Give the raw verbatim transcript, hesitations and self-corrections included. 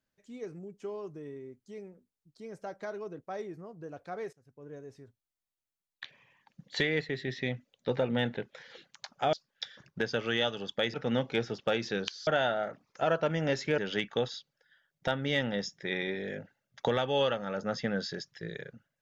Aquí es mucho de quién, quién está a cargo del país, ¿no? De la cabeza, se podría decir. Sí, sí, sí, sí, totalmente. Desarrollados los países, ¿no? Que esos países, ahora, ahora también es cierto, ricos, también este, colaboran a las naciones este,